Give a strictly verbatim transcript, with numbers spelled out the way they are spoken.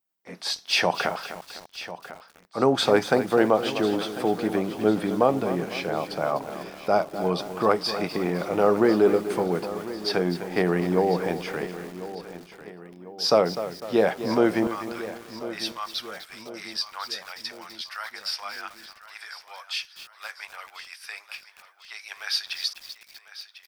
It's chocker. chocker. And also, thank you very much, Jules, for giving Movie Monday a shout out. That was great to hear, and I really look forward to hearing your entry. So, yeah, Movie Monday. This month's movie is nineteen eighty-one's Dragon Slayer. Give it a watch. Let me know what you think. Get your messages.